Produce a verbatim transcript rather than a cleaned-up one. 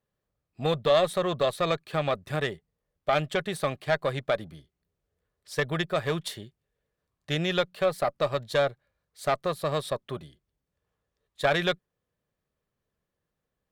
ମୁଁ ଦଶ ରୁ ଦଶ ଲକ୍ଷ ମଧ୍ୟରେ ପାଞ୍ଚଟି ସଂଖ୍ୟା କହିପାରିବି, ସେଗୁଡ଼ିକ ହେଉଛି ତିନି ଲକ୍ଷ ସାତ ହଜାର ସାତ ଶହ ସତୁରି, ଚାରି ଲକ୍ଷ